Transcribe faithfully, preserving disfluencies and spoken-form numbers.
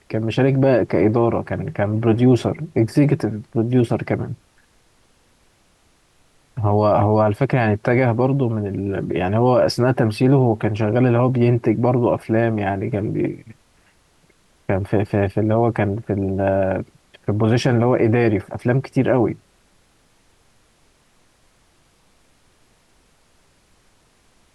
كان مشارك بقى كإدارة، كان كان بروديوسر، اكزيكتيف بروديوسر كمان. هو هو على فكرة يعني اتجه برضه من ال... يعني هو أثناء تمثيله هو كان شغال اللي هو بينتج برضه أفلام، يعني كان بي... كان في, في, في اللي هو كان في ال... في البوزيشن اللي هو إداري في أفلام كتير قوي.